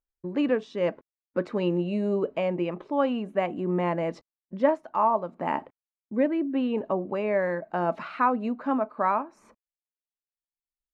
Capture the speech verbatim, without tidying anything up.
leadership between you and the employees that you manage, just all of that. Really being aware of how you come across